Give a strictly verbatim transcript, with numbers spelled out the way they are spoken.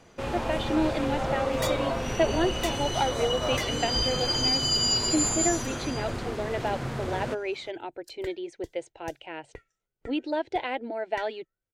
Professional in West Valley City that wants to help our real estate investor listeners, consider reaching out to learn about collaboration opportunities with this podcast. We'd love to add more value